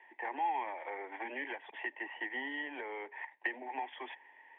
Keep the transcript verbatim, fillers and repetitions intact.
clairement euh, venu de la société civile, euh, des mouvements sociaux